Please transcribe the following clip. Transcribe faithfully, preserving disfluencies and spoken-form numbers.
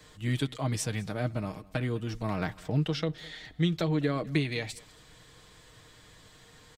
gyűjtött, ami szerintem ebben a periódusban a legfontosabb, mint ahogy a bé vé es